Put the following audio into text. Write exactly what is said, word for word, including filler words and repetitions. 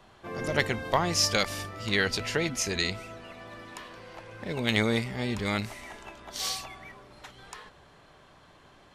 I thought I could buy stuff here. It's a trade city. Hey, Wenhui, how you doing?